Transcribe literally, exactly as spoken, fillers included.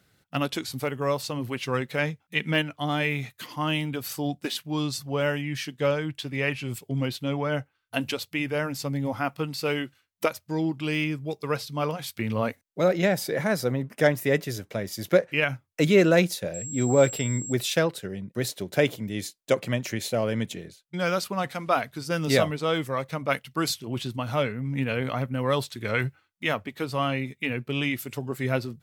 And I took some photographs, some of which are okay. It meant I kind of thought this was where you should go, to the edge of almost nowhere, and just be there and something will happen. So that's broadly what the rest of my life's been like. Well, yes, it has. I mean, going to the edges of places. But yeah. A year later, you were working with Shelter in Bristol, taking these documentary-style images. No, that's when I come back, because then the yeah. summer's over. I come back to Bristol, which is my home. You know, I have nowhere else to go. Yeah, because I, you know, believe photography has a